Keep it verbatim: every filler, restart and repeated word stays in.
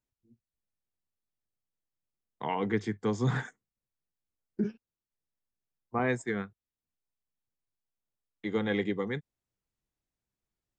Oh, qué chistoso. Más encima. Y con el equipamiento.